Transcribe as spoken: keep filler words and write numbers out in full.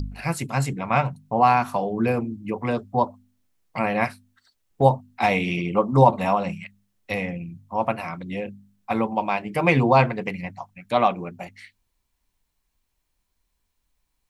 ห้าสิบห้าสิบแล้วมั้งเพราะว่าเขาเริ่มยกเลิกพวกอะไรนะพวกไอ้รถร่วมแล้วอะไรเงี้ยเออเพราะว่าปัญหามันเยอะอารมณ์ประมาณนี้ก็ไม่รู้ว่ามันจะเป็นยังไงต่อเนี่ยก็รอดูกันไป